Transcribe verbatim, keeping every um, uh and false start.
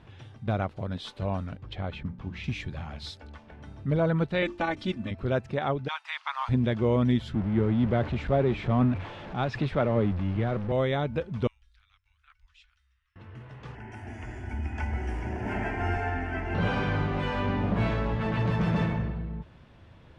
در افغانستان چشم پوشی شده است. ملل متحد تاکید می‌کند که عودت پناهندگان سوریایی به کشورشان از کشورهای دیگر باید داوطلبانه باشد.